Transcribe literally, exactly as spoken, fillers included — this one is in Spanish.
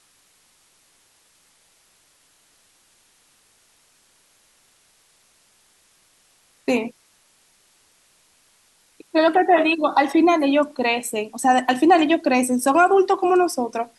Sí. Es lo que te digo, al final ellos crecen, o sea, al final ellos crecen, son adultos como nosotros,